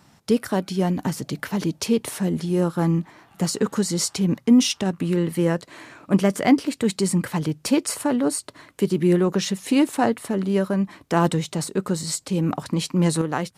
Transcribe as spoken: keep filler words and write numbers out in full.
degradieren, also die Qualität verlieren, das Ökosystem instabil wird und letztendlich durch diesen Qualitätsverlust wir die biologische Vielfalt verlieren, dadurch das Ökosystem auch nicht mehr so leicht